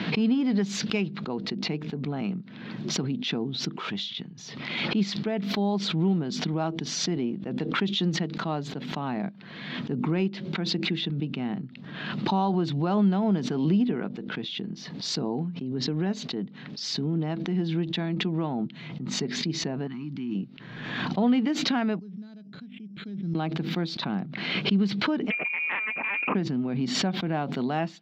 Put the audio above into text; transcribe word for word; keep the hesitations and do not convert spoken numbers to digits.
He needed a scapegoat to take the blame, so he chose the Christians. He spread false rumors throughout the city that the Christians had caused the fire. The great persecution began. Paul was well known as a leader of the Christians, so he was arrested soon after his return to Rome in sixty-seven A D. Only this time it was not a cushy prison like the first time. He was put in prison where he suffered out the last